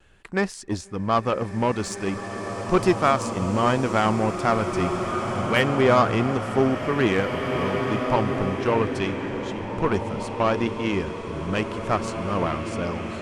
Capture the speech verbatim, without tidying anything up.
Meekness is the mother of modesty, putteth us in mind of our mortality, and when we are in the full career of worldly pomp and jollity, she putteth us by the ear, and maketh us know ourselves.